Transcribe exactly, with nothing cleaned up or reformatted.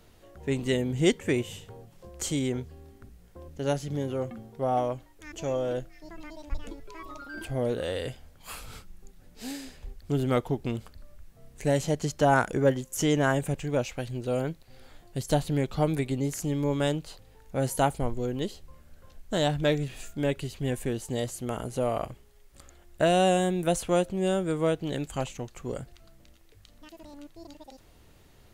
wegen dem Hedwig-Team. Da dachte ich mir so, wow, toll. Toll, ey. Muss ich mal gucken. Vielleicht hätte ich da über die Szene einfach drüber sprechen sollen. Ich dachte mir, komm, wir genießen den Moment. Aber das darf man wohl nicht. Naja, merke ich, merke ich mir für das nächste Mal. So. Ähm, was wollten wir? Wir wollten Infrastruktur.